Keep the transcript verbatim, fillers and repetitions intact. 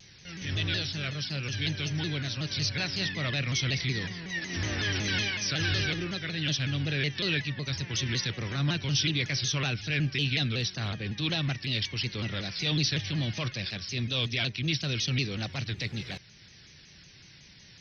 Bienvenidos a la Rosa de los Vientos, muy buenas noches, gracias por habernos elegido. Saludos de Bruno Cardeñosa en nombre de todo el equipo que hace posible este programa, con Silvia Casasola al frente y guiando esta aventura, Martín Expósito en redacción y Sergio Monforte ejerciendo de alquimista del sonido en la parte técnica.